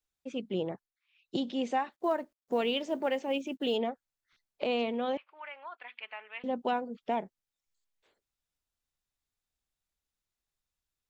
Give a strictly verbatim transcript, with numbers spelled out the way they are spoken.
disciplina. Y quizás por, por irse por esa disciplina, eh, no descubren otras que tal vez le puedan gustar.